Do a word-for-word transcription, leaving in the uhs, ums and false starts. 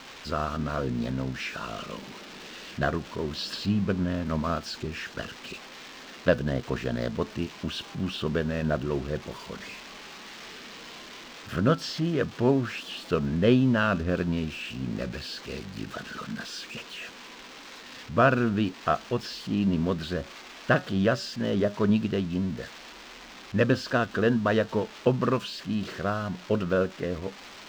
záhnal lněnou šálou. Na rukou stříbrné nomádské šperky, pevné kožené boty uspůsobené na dlouhé pochody. V noci je poušť to nejnádhernější nebeské divadlo na světě. Barvy a odstíny modře tak jasné jako nikde jinde. Nebeská klenba jako obrovský chrám od velkého